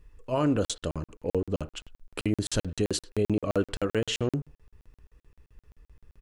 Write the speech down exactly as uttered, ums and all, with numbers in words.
understand all that. Can you suggest any alteration?